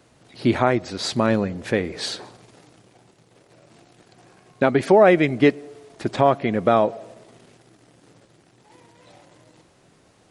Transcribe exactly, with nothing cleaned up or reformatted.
He hides a smiling face. Now, before I even get to talking about